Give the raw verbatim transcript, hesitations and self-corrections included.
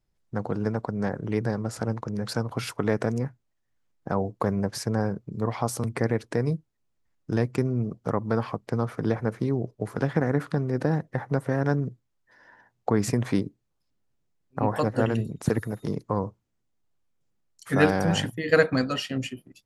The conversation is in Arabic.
احنا كلنا كنا لينا مثلا كنا نفسنا نخش كلية تانية، او كان نفسنا نروح اصلا كارير تاني، لكن ربنا حطنا في اللي احنا فيه، و- وفي الاخر عرفنا ان ده احنا فعلا كويسين فيه، او احنا مقدر فعلا ليه. سلكنا فيه اه. ف قدرت تمشي فيه غيرك ما يقدرش يمشي فيه.